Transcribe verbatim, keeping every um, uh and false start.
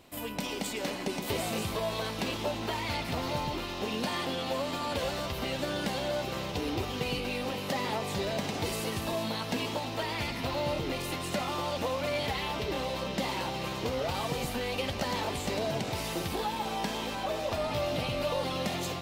Forget you. This is for my people back home. We light and water, feel the love. We wouldn't be here without you. This is for my people back home. Mix it strong, pour it out, no doubt. We're always thinking about you. Whoa.